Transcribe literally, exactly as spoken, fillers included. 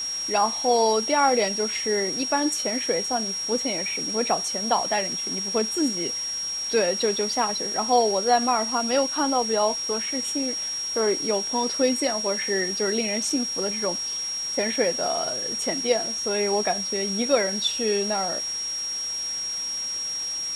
然后第二点就是，一般潜水像你浮潜也是，你会找潜导带着你去，你不会自己，对，就就下去。然后我在马耳他没有看到比较合适性，就是有朋友推荐或者是就是令人信服的这种潜水的潜店，所以我感觉一个人去那儿